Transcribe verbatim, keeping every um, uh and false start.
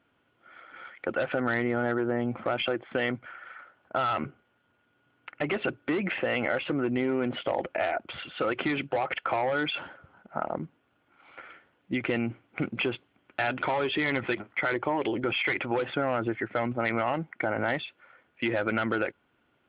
Got the F M radio and everything. Flashlight's the same. Um, I guess a big thing are some of the new installed apps. So like here's blocked callers. Um, you can just add callers here, and if they try to call, it'll go straight to voicemail as if your phone's not even on. Kind of nice. If you have a number that